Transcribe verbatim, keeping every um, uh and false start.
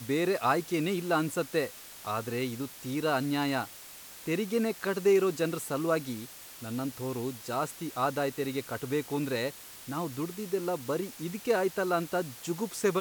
ಬೇರೆ ಆಯ್ಕೆನೇ ಇಲ್ಲ ಅನ್ಸತ್ತೆ. ಆದ್ರೆ ಇದು ತೀರಾ ಅನ್ಯಾಯ. ತೆರಿಗೆನೇ ಕಟ್ದೇ ಇರೋ ಜನ್ರ್ ಸಲ್ವಾಗಿ ನನ್ನಂಥೋರು ಜಾಸ್ತಿ ಆದಾಯ್ ತೆರಿಗೆ ಕಟ್ಬೇಕೂಂದ್ರೆ ನಾವ್ ದುಡ್ದಿದ್ದೆಲ್ಲ ಬರೀ ಇದ್ಕೇ ಆಯ್ತಲ್ಲ ಅಂತ ಜುಗುಪ್ಸೆ